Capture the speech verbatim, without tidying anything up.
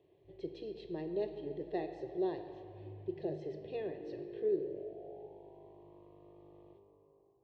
to teach my nephew the facts of life because his parents are prude.